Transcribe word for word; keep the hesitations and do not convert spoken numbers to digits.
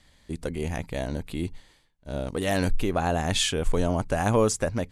itt a gé há ká elnöki, vagy elnökké válás folyamatához, tehát meg